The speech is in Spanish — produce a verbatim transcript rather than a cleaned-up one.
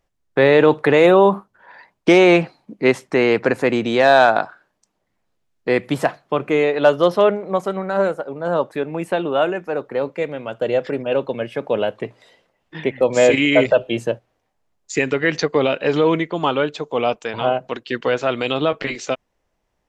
pero creo que este preferiría eh, pizza, porque las dos son, no son una, una opción muy saludable, pero creo que me mataría primero comer chocolate que comer Sí, tanta pizza. siento que el chocolate es lo único malo del chocolate, ¿no? Ajá. Porque pues al menos la pizza